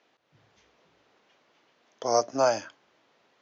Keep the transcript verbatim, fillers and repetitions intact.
блатная